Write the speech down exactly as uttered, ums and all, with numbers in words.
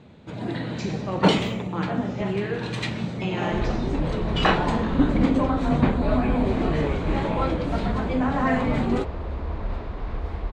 to focus on fear and